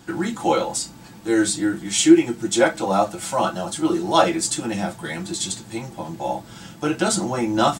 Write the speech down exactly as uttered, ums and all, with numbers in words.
it recoils. There's you're, you're shooting a projectile out the front. Now it's really light, it's two and a half grams, it's just a ping pong ball, but it doesn't weigh nothing.